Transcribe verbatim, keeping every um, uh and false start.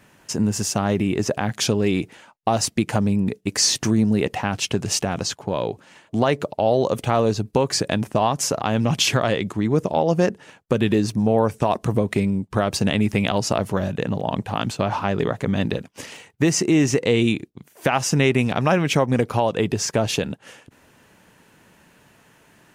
in the society is actually us becoming extremely attached to the status quo. Like all of Tyler's books and thoughts, I am not sure I agree with all of it, but it is more thought-provoking perhaps than anything else I've read in a long time, so I highly recommend it. This is a fascinating, I'm not even sure I'm going to call it a discussion,